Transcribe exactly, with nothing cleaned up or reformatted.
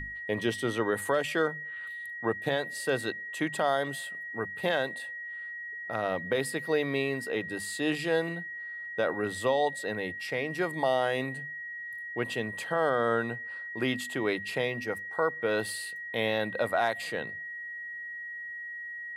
And just as a refresher, repent says it two times. Repent uh, basically means a decision that results in a change of mind, which in turn leads to a change of purpose and of action.